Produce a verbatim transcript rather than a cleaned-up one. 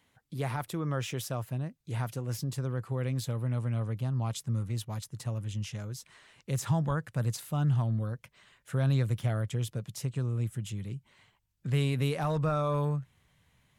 You have to immerse yourself in it. You have to listen to the recordings over and over and over again, watch the movies, watch the television shows. It's homework, but it's fun homework for any of the characters, but particularly for Judy. The the elbow,